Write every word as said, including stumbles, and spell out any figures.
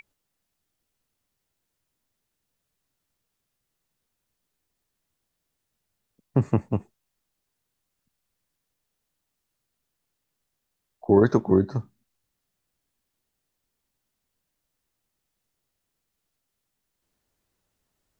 Curto, curto.